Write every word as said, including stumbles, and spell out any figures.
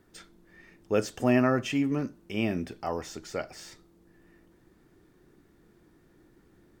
Let's plan our achievement and our success.